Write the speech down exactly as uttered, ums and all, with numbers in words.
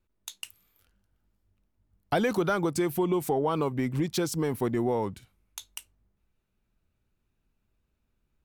Aliko Dangote follow for one of the richest men for the world.